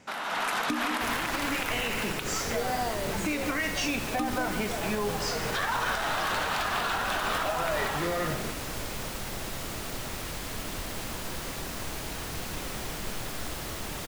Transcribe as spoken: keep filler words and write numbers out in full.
In the eighties, yes. Did Richie feather his pubes? Alright, you're...